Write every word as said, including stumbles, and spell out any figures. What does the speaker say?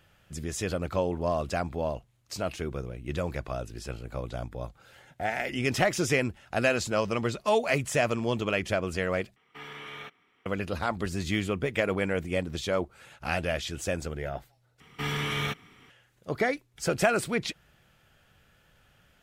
It's if you sit on a cold wall, damp wall. It's not true, by the way. You don't get piles if you sit on a cold, damp wall. Uh, you can text us in and let us know. The number's oh eight seven, one eight eight, zero zero zero eight. Our little hampers as usual. Pick out a winner at the end of the show and uh, she'll send somebody off. Okay, so tell us which